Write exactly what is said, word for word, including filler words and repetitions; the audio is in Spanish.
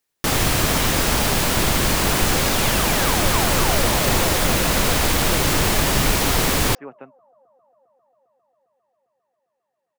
Sí, bastante.